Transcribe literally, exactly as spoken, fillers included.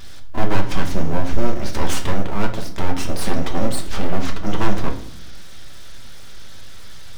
Robert Pfaffenhofen ist auch Standort des Deutschen Zentrums für Luft- und Raumfahrt.